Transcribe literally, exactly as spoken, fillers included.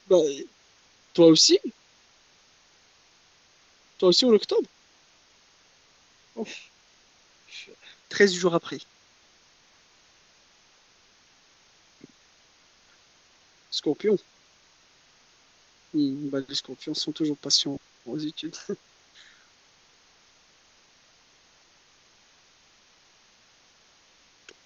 Bah, toi aussi? Toi aussi en octobre? Ouf, treize jours après. Scorpion. Hmm, bah, les scorpions sont toujours patients aux études.